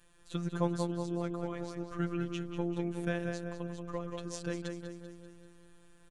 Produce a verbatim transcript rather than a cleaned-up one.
To the consuls likewise the privilege of holding fairs upon his private estate.